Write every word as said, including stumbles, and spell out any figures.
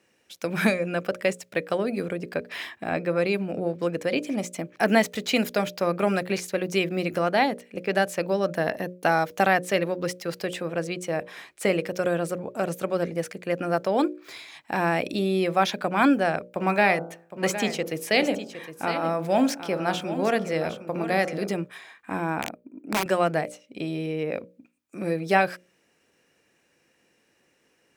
что мы на подкасте про экологию вроде как э, говорим о благотворительности. Одна из причин в том, что огромное количество людей в мире голодает. Ликвидация голода — это вторая цель в области устойчивого развития, цели, которые разработали несколько лет назад ООН. Э, и ваша команда помогает, помогает достичь этой цели. Достичь этой цели. Э, в Омске, в нашем, в Омске, городе, в нашем помогает городе. людям э, не голодать. И я